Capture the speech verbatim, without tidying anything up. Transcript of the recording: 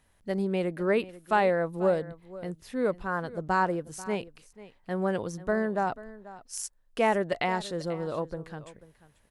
Then he made a great fire of wood, and threw upon it the body of the snake, and when it was burned up, scattered the ashes over the open country.